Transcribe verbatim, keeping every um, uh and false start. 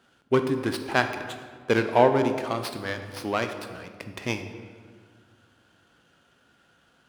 What did this package that had already cost a man his life tonight contain?